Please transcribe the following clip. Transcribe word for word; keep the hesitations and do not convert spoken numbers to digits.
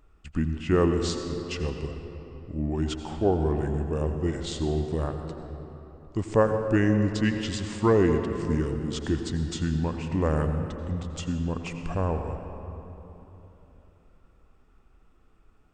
been jealous of each other, always quarrelling about this or that. The fact being that each is afraid of the others getting too much land and too much power.